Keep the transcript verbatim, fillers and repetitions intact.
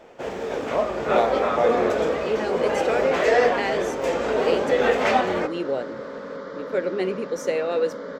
You know, it started as a date, and we won. We've heard of many people say, "Oh, I was